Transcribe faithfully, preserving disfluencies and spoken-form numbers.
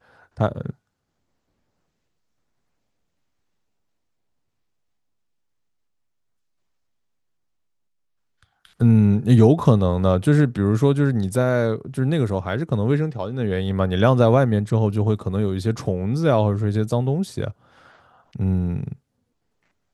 他嗯，有可能的，就是比如说，就是你在就是那个时候还是可能卫生条件的原因嘛，你晾在外面之后，就会可能有一些虫子呀，或者说一些脏东西啊。嗯